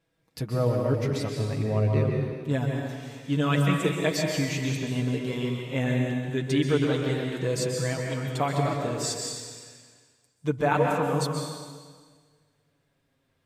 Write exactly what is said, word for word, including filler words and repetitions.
to grow and nurture something that you want to do. Yeah. You know, I think that execution is the name of the game, and the deeper that I get into this, and Grant, and we've talked about this, the battle for most